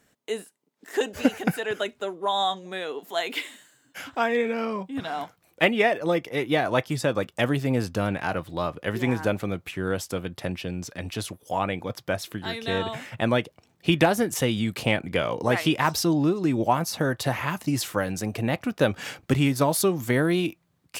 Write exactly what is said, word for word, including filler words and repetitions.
is could be considered like the wrong move. Like, I know, you know. And yet, like, it, yeah, like you said, like everything is done out of love. Everything yeah. is done from the purest of intentions and just wanting what's best for your I kid. Know. And like, he doesn't say you can't go. Like, right. he absolutely wants her to have these friends and connect with them. But he's also very